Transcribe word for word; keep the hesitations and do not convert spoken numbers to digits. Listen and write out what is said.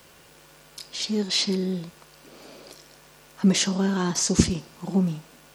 שיר של המשורר הסופי, רומי.